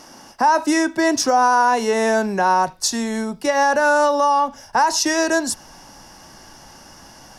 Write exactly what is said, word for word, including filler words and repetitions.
Have you been trying not to get along? I shouldn't